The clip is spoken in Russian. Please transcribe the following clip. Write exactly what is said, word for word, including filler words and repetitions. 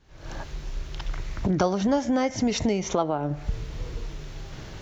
Должна знать смешные слова.